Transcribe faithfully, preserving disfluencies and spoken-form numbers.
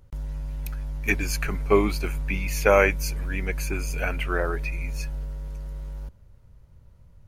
It is composed of B-sides, remixes and rarities.